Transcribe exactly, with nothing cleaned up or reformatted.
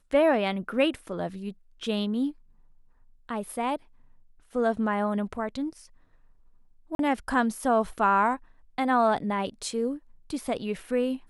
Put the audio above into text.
very ungrateful of you, Jamie," I said, full of my own importance, "when I've come so far, and all at night too, to set you free."